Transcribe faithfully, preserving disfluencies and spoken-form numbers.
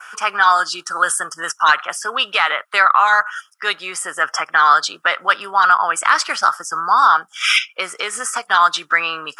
technology to listen to this podcast. So we get it. There are good uses of technology, but what you want to always ask yourself as a mom is, is this technology bringing me